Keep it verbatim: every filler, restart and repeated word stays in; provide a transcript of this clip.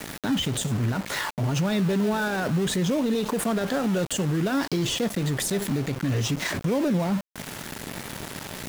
chez Turbulent. On rejoint Benoît Beauséjour, il est cofondateur de Turbulent et chef exécutif de technologie. Bonjour Benoît.